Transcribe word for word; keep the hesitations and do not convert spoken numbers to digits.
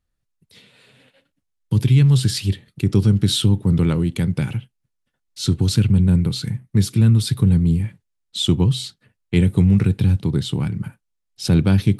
Podríamos decir que todo empezó cuando la oí cantar, su voz hermanándose, mezclándose con la mía. Su voz era como un retrato de su alma, salvaje